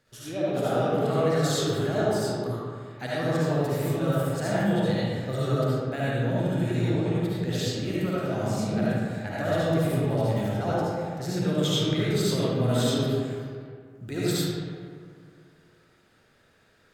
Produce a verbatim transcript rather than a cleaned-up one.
Ja, dat is verteld. En dat is wat ik voel dat het zijn moet zijn. Zodat bij de man nu gewoon niet gepercibieerd wordt en aanzien werd. En dat is wat ik voel wat hij vertelt. Het is een beetje zo'n beeldsoort, maar een soort beeld.